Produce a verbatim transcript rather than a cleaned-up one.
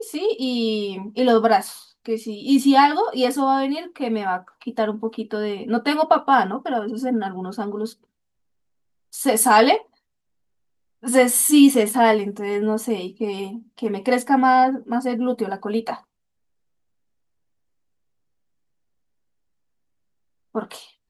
Sí, y, y los brazos, que sí. Y si algo, y eso va a venir, que me va a quitar un poquito de... No tengo papá, ¿no? Pero a veces en algunos ángulos se sale. Se, sí, se sale, entonces no sé, y que, que me crezca más, más el glúteo, la colita. ¿Por qué?